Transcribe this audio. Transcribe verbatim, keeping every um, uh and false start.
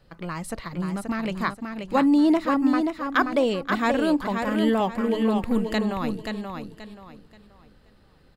หลายสถานีมากๆเลยค่ะวันนี้นะคะมาอัปเดตนะคะเรื่องของการหลอกลวงลงทุนกันหน่อย